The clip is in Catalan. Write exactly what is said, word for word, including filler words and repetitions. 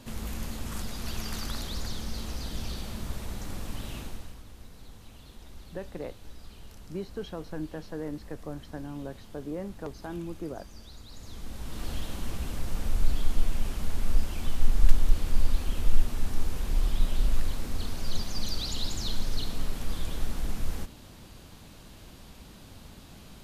Decret. Vistos els antecedents que consten en l'expedient que els han motivat.